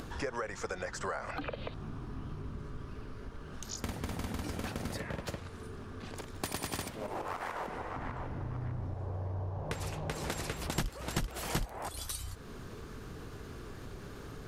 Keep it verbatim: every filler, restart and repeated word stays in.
Get ready for the next round.